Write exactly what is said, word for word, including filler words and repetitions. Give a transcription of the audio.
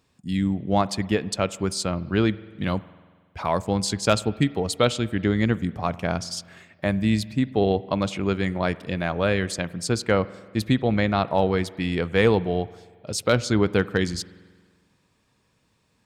you want to get in touch with some really, you know, powerful and successful people, especially if you're doing interview podcasts. And these people, unless you're living like in L A or San Francisco, these people may not always be available, especially with their crazy